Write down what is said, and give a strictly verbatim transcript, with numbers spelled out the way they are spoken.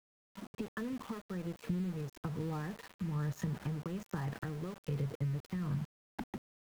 The unincorporated communities of Lark, Morrison, and Wayside are located in the town.